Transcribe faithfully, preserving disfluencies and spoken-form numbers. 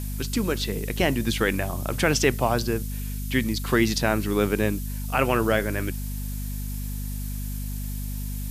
It's too much hate. I can't do this right now. I'm trying to stay positive during these crazy times we're living in. I don't want to rag on him.